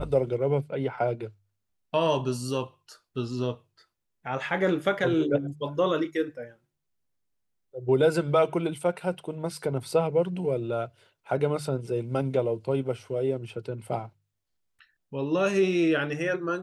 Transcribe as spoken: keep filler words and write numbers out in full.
اقدر اجربها في اي حاجه. اه بالظبط بالظبط، على الحاجة الفاكهة طب ولا- المفضلة ليك انت يعني. طب ولازم بقى كل الفاكهه تكون ماسكه نفسها برضو، ولا حاجه مثلا زي المانجا لو طيبه شويه مش هتنفع؟ والله يعني هي المانجا